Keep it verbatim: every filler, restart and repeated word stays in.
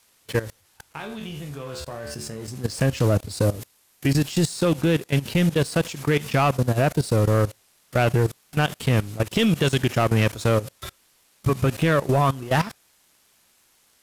I would even go as far as to say it's an essential episode because it's just so good, and Kim does such a great job in that episode, or rather, not Kim. Like Kim does a good job in the episode, but but Garrett Wang, the actor,